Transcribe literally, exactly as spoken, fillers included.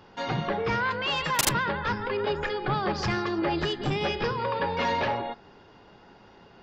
नामे वफा अपनी सुबह शाम लिख दूं।